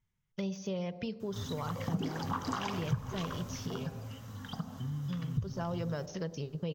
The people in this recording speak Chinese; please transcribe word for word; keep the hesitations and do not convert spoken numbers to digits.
那些庇护所啊，可能会连在一起。嗯，不知道有没有这个机会